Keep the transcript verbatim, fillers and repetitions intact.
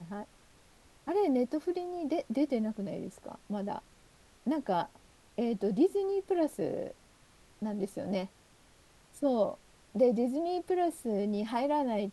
はい。あれ、ネットフリにで出てなくないですか、まだ。なんか、えっと、ディズニープラスなんですよね。そう。で、ディズニープラスに入らない